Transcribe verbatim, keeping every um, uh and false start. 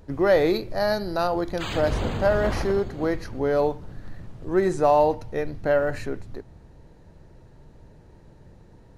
gray, and now we can press the parachute, which will result in parachute deployment.